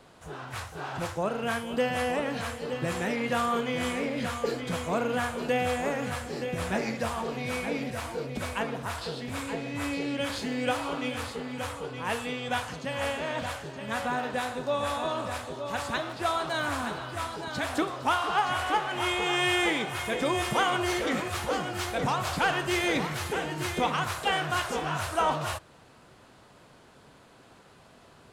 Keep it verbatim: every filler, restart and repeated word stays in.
تو قرنده به میدانی، تو قرنده به میدانی، الحق شیر شیرانی، علی وقت نبردد و حسن جانم چه توفانی، چه توفانی به پا کردی تو حق مطلب را.